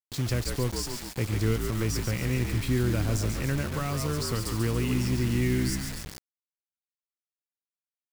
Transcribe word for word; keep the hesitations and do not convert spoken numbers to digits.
textbooks. They can do it from basically any computer that has an internet browser, so it's really easy to use.